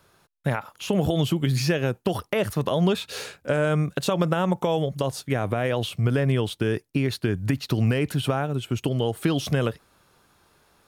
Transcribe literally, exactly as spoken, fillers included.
Ja, sommige onderzoekers die zeggen toch echt wat anders. Um, het zou met name komen omdat ja, wij als millennials de eerste digital natives waren. Dus we stonden al veel sneller